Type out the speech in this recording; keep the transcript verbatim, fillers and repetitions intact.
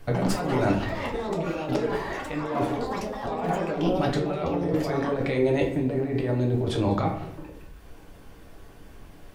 മറ്റുള്ള ഫയലുകളൊക്കെ എങ്ങനെ ഇൻ്റഗ്രേറ്റ് ചെയ്യാമെന്നതിനെ കുറിച്ച് നോക്കാം.